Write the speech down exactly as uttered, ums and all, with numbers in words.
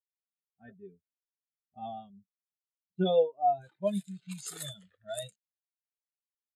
I do. Um, so, uh, twenty-two P C M, right?